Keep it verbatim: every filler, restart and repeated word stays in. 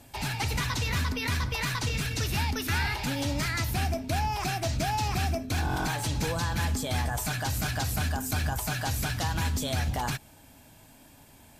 Empurra na tcheca, soca, soca, soca, soca, soca, soca na tcheca.